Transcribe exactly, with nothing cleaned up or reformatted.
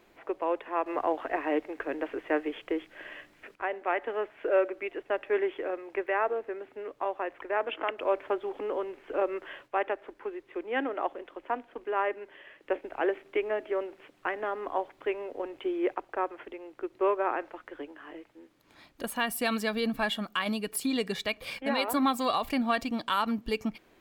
aufgebaut haben, auch erhalten können. Das ist ja wichtig. Ein weiteres äh, Gebiet ist natürlich ähm, Gewerbe. Wir müssen auch als Gewerbestandort versuchen, uns ähm, weiter zu positionieren und auch interessant zu bleiben. Das sind alles Dinge, die uns Einnahmen auch bringen und die Abgaben für den Bürger einfach gering halten. Das heißt, Sie haben sich auf jeden Fall schon einige Ziele gesteckt. Wenn ja. wir jetzt nochmal so auf den heutigen Abend blicken,